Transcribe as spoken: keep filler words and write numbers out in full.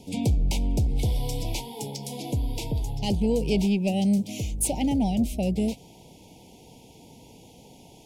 Hallo ihr Lieben, zu einer neuen Folge